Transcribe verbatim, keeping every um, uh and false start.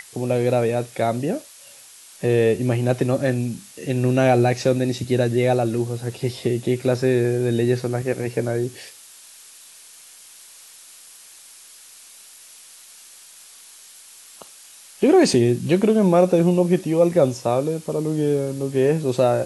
como la gravedad cambia. Eh, imagínate, ¿no? En, en una galaxia donde ni siquiera llega la luz, o sea, ¿qué, qué, qué clase de, de leyes son las que rigen ahí? Yo creo que sí, yo creo que Marte es un objetivo alcanzable para lo que, lo que es, o sea,